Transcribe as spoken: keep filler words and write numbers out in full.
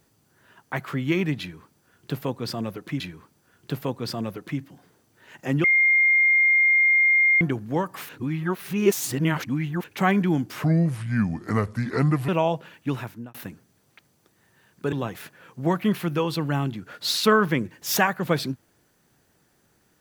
I created you to focus on other people, to focus on other people. And you're trying to work through your face and you're trying to improve you. And at the end of it all, you'll have nothing. But in life, working for those around you, serving, sacrificing,